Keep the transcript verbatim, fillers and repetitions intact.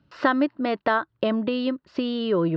Samit Mehta, M ഡിയും C E ഒയും